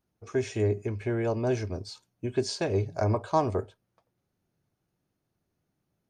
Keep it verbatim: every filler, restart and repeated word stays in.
Appreciate imperial measurements, you could say I'm a convert.